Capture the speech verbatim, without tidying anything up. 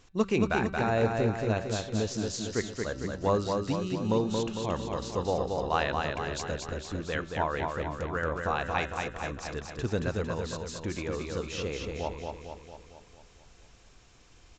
Looking back, I think that Missus Strickland was the most harmless of all the lion hunters that pursue their quarry from the rarefied heights of Hampstead to the nethermost studios of Shade Walk.